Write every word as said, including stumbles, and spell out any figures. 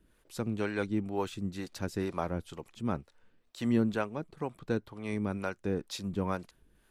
협상 전략이 무엇인지 자세히 말할 순 없지만 김 위원장과 트럼프 대통령이 만날 때 진정한